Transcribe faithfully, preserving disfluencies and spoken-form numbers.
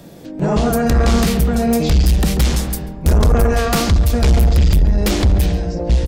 No one else breaks, no one else breaks.